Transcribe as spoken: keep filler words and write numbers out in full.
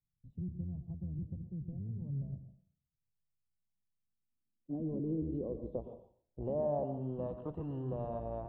الشريط تاني لحد ما اجيب شريط تاني ولا؟ ايوه ليه دي قصدي صح اللي هي الكروت ال